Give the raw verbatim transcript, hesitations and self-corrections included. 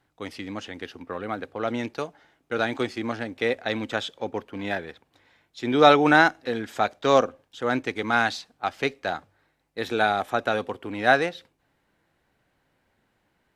Coincidimos en que es un problema el despoblamiento, pero también coincidimos en que hay muchas oportunidades. Sin duda alguna, el factor seguramente que más afecta es la falta de oportunidades.